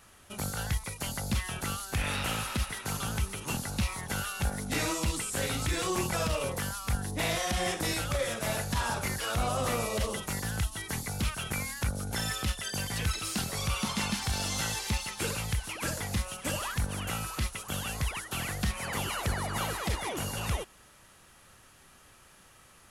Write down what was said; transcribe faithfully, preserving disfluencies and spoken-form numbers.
You say you go anywhere that I go.